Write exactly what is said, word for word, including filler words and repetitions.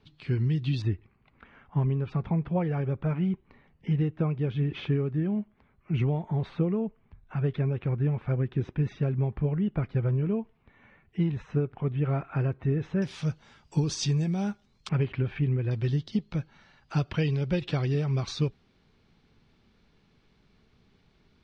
que médusé. En mille neuf cent trente-trois, il arrive à Paris, il est engagé chez Odéon, jouant en solo, avec un accordéon fabriqué spécialement pour lui par Cavagnolo. Il se produira à la T S F, au cinéma, avec le film La Belle Équipe, après une belle carrière, Marceau